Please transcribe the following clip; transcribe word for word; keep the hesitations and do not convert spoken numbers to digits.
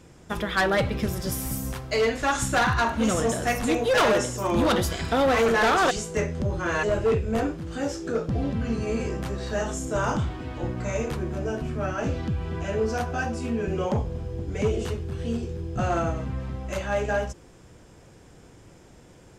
After highlight because it just. Elle aime faire ça après son second person. You understand. Oh my god. C'était pour un. J'avais même presque oublié de faire ça. Ok, we're gonna try. Elle nous a pas dit le nom, mais j'ai pris euh, un highlight.